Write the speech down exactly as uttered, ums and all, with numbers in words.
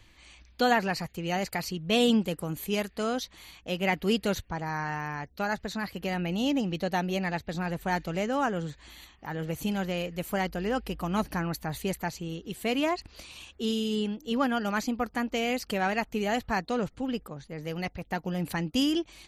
todas las actividades, casi veinte conciertos eh, gratuitos para todas las personas que quieran venir. Invito también a las personas de fuera de Toledo, a los a los vecinos de, de fuera de Toledo que conozcan nuestras fiestas y, y ferias. Y, y bueno, lo más importante es que va a haber actividades para todos los públicos, desde un espectáculo infantil